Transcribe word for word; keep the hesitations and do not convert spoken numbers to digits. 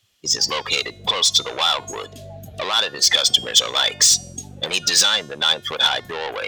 is located close to the Wildwood. A lot of his customers are likes, and he designed the nine-foot-high doorway